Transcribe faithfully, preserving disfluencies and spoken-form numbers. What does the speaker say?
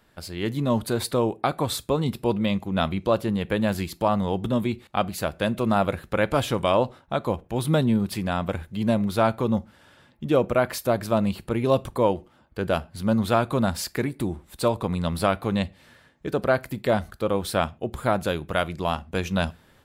S jedinou cestou, ako splniť podmienku na vyplatenie peňazí z plánu obnovy, aby sa tento návrh prepašoval ako pozmeňujúci návrh k inému zákonu. Ide o prax tzv. Prílepkov, teda zmenu zákona skrytú v celkom inom zákone. Je to praktika, ktorou sa obchádzajú pravidlá bežného.